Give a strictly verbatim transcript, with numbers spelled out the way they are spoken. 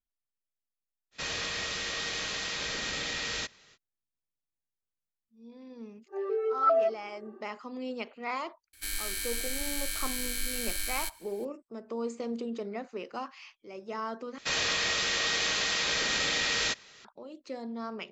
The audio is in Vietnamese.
Ừm, ơ, vậy là bà không nghe nhạc Rap. Ừ, tôi cũng không nghe nhạc Rap. Ủa, mà tôi xem chương trình Rap Việt á là do tôi thấy ối trên ờ, mạng